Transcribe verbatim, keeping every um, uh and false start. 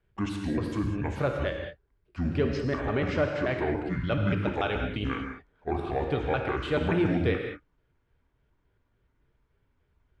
نفرت ہے کیونکہ اس میں ہمیشہ ٹریکٹروں کی لمبی قطاریں ہوتی ہیں اور خاطر نہیں ہوتے.